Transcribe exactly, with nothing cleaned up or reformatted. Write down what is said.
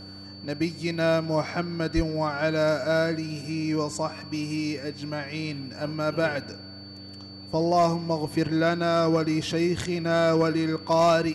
نبينا محمد وعلى آله وصحبه أجمعين. أما بعد، فاللهم اغفر لنا ولشيخنا وللقارئ